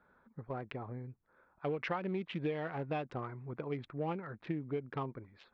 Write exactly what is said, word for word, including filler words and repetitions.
replied Calhoun. I will try to meet you there at that time with at least one or two good companies.